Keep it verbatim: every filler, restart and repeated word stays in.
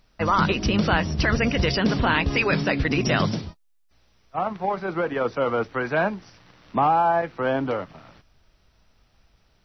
eighteen plus. Terms and conditions apply. See website for details. Armed Forces Radio Service presents My Friend Irma.